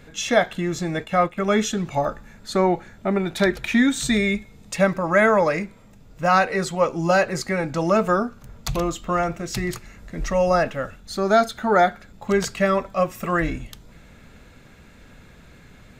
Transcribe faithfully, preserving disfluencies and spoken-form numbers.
check using the calculation part. So I'm going to type Q C temporarily. That is what let is going to deliver. Close parentheses, Control Enter. So that's correct. Quiz count of three.